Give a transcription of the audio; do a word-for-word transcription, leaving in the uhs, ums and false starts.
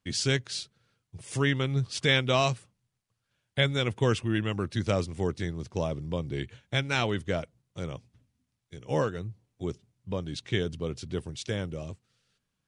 six, Freeman standoff. And then, of course, we remember two thousand fourteen with Cliven Bundy. And now we've got, you know, in Oregon with Bundy's kids, but it's a different standoff.